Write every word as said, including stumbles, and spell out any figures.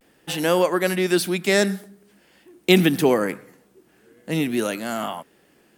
You know what we're going to do this weekend? Inventory. I need to be like, oh,